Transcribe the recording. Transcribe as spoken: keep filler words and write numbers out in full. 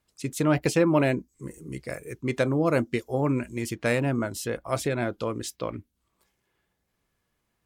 Sitten siinä on ehkä semmoinen, mikä, että mitä nuorempi on, niin sitä enemmän se asianajotoimiston